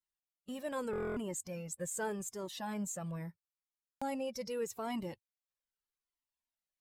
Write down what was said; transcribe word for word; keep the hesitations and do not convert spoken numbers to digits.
Even on the rainiest days, the sun still shines somewhere. All I need to do is find it.